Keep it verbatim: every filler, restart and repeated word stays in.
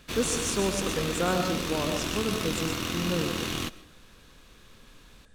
This source of anxiety was, for the peasant, removed.